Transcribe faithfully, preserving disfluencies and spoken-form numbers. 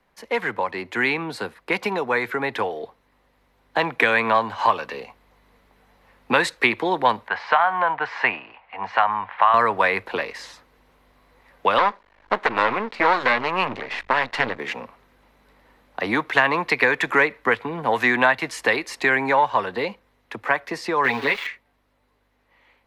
Everybody dreams of getting away from it all and going on holiday. Most people want the sun and the sea in some faraway place. Well, at the moment you're learning English by television. Are you planning to go to Great Britain or the United States during your holiday to practice your English?